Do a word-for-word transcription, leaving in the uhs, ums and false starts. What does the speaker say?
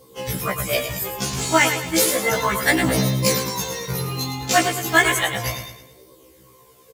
What's this? Why, this is a little boy's underwear. What does his mother's underwear?